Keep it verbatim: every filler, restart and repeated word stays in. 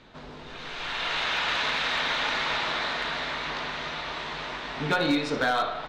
I'm going to use about